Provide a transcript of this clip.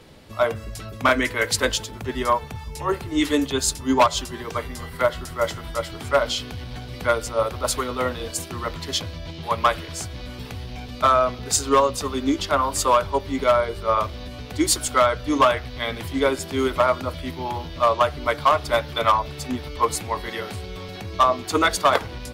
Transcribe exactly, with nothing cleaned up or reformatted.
I might make an extension to the video, or you can even just rewatch the video by hitting refresh, refresh, refresh, refresh, because uh, the best way to learn is through repetition, well, in my case. Um, this is a relatively new channel, so I hope you guys uh, do subscribe, do like, and if you guys do, if I have enough people uh, liking my content, then I'll continue to post more videos. Um, until next time.